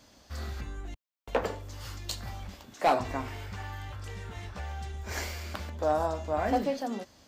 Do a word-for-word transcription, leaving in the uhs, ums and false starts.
Calma, calma. Papai. Tá fechando.